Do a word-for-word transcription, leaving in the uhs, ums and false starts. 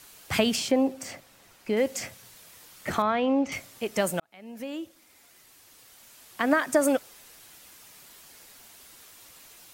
patient, good, kind. It does not envy. And that doesn't